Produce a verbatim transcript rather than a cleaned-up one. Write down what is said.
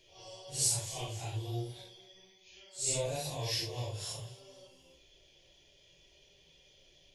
صفان فرمود زیارت عاشورا بخوان.